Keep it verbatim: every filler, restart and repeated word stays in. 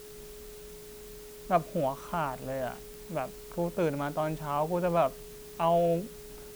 แบบหัวขาดเลยอะแบบกูตื่นมาตอนเช้ากูจะแบบเอา